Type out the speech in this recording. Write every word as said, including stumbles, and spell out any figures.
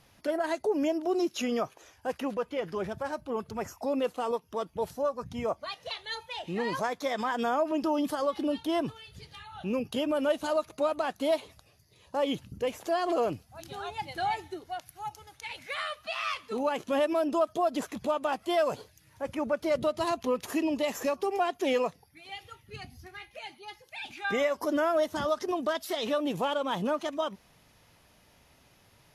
Então ela vai comendo bonitinho, ó. Aqui o batedor já tava pronto, mas como ele falou que pode pôr fogo aqui, ó. Vai queimar o feijão? Não vai queimar, não. O amendoim falou que não queima. Não queima, não. E falou que pode bater. Aí, tá estralando. O amendoim é doido. Pôr fogo no feijão, Pedro. Uai, mas ele mandou pôr, disse que pode bater, uai. Aqui o batedor tava pronto. Se não der certo, eu mato ele, ó. Pedro, Pedro, você vai perder esse feijão. Perco não, ele falou que não bate feijão de vara mais não, que é bobo.